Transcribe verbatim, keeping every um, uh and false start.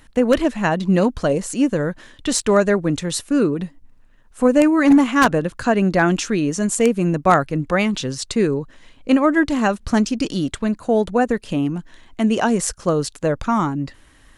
They would have had no place, either, to store their winter's food, for they were in the habit of cutting down trees and saving the bark and branches, too, in order to have plenty to eat when cold weather came and the ice closed their pond.